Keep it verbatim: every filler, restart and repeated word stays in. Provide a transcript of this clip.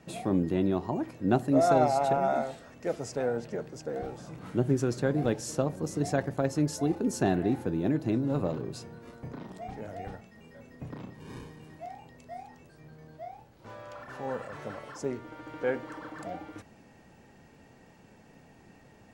From Daniel Hollick. Nothing ah, says charity. Get up the stairs, get up the stairs. Nothing says charity like selflessly sacrificing sleep and sanity for the entertainment of others. Get out of here. Four, oh, come on. See, there. Yeah.